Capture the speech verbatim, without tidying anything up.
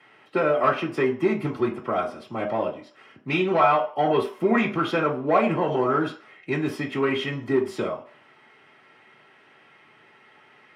uh, or I should say did complete the process. My apologies. Meanwhile, almost forty percent of white homeowners in the situation did so.